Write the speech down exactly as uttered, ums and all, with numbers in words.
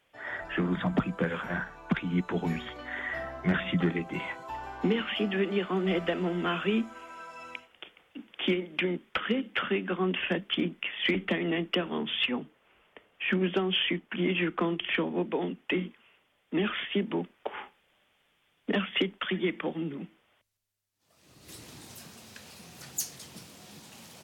Je vous en prie, pèlerin, priez pour lui. Merci de l'aider. Merci de venir en aide à mon mari, qui est d'une très très grande fatigue suite à une intervention. Je vous en supplie, je compte sur vos bontés. Merci beaucoup. Merci de prier pour nous.